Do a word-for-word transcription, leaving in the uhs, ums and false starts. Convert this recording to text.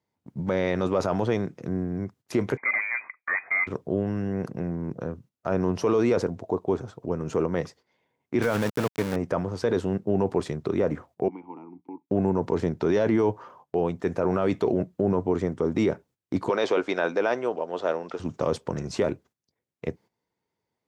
Eh, nos basamos en, en siempre un, un, eh, en un solo día hacer un poco de cosas o en un solo mes. Y realmente lo que necesitamos hacer es un uno por ciento diario o mejorar un, un uno por ciento diario o intentar un hábito un uno por ciento al día. Y con eso al final del año vamos a dar un resultado exponencial.